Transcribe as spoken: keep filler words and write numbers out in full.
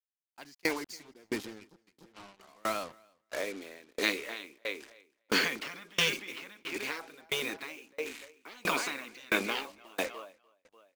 I just can't wait to see what that vision is. Bro. Hey, man. Hey, hey, hey. Could it be? Could it happen to be that they, they I ain't gonna say they did enough, but